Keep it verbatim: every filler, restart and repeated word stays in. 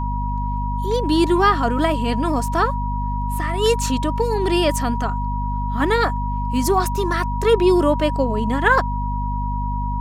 यी बिरुवाहरूलाई हेर्नुहोस् त, साह्रै छिटो पो उम्रिएछन् त! हन हिजो अस्ति मात्रै बिउ रोपेको होइन र?